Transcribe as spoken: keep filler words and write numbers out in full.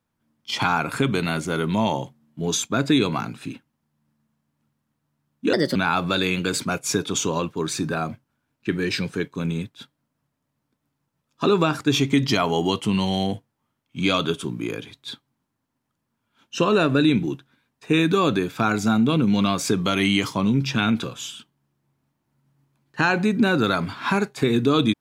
چرخه به نظر ما مثبت یا منفی؟ یادتونه اول این قسمت سه تا سوال پرسیدم که بهشون فکر کنید؟ حالا وقتشه که جواباتون رو یادتون بیارید. سوال اول این بود: تعداد فرزندان مناسب برای یه خانوم چند تاست؟ تردید ندارم هر تعدادی